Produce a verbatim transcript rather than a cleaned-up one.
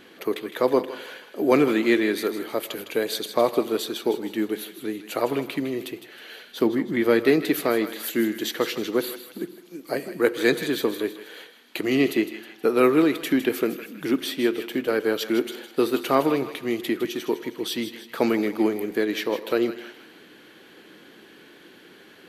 totally covered. One of the areas that we have to address as part of this is what we do with the travelling community. So we, we've identified through discussions with the representatives of the community that there are really two different groups here, there are two diverse groups. There's the travelling community, which is what people see coming and going in very short time.